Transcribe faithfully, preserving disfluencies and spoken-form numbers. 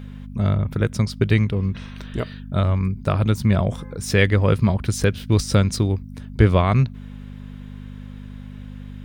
äh, verletzungsbedingt und ja. ähm, da hat es mir auch sehr geholfen, auch das Selbstbewusstsein zu bewahren.